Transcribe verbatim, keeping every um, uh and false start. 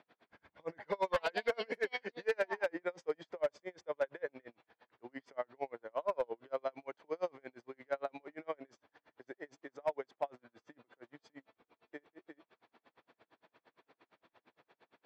on the goal line. You know what I mean? Yeah, yeah. You know, so you start seeing stuff like that, and then the weeks start going. And say, oh, we got a lot more twelve in this week. We got a lot more, you know. And it's it's it's, it's always positive to see because you see it, it, it,